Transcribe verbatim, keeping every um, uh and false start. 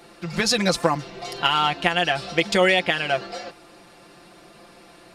visiting us from? Uh, Canada, Victoria, Canada.